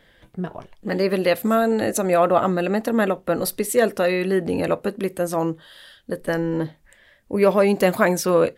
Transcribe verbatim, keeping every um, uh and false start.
mål. Men det är väl därför man, som jag då, anmäler mig till de här loppen. Och speciellt har ju Lidingöloppet blivit en sån liten... Och jag har ju inte en chans att